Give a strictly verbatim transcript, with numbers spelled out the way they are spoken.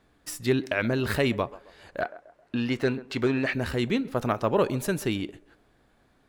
ديال الاعمال الخايبه اللي تيبانوا لنا حنا خايبين فتنعتبروه انسان سيء.